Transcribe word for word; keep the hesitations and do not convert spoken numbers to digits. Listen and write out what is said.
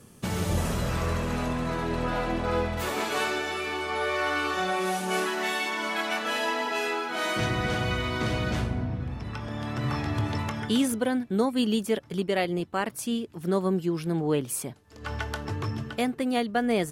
Избран новый лидер либеральной партии в Новом Южном Уэльсе. Энтони Альбанезе